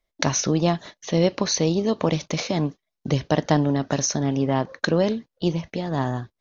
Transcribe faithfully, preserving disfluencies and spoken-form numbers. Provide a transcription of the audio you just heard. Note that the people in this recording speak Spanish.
Kazuya se ve poseído por este gen, despertando una personalidad cruel y despiadada.